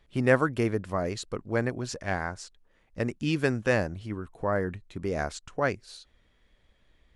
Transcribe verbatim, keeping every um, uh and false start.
He never gave advice but when it was asked, and even then he required to be asked twice.